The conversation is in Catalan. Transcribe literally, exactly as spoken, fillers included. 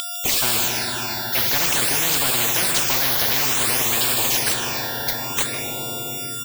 Encara que algunes varietats poden tenir un color més fosc.